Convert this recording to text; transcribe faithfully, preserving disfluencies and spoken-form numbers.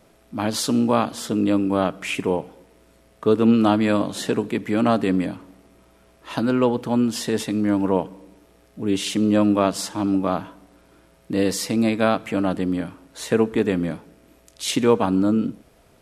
말씀과 성령과 피로 거듭나며 새롭게 변화되며 하늘로부터 온 새 생명으로 우리 심령과 삶과 내 생애가 변화되며 새롭게 되며 치료받는